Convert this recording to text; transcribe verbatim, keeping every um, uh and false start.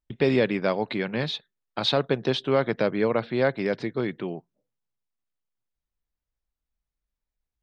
Wikipediari dagokionez, azalpen testuak eta biografiak idatziko ditugu.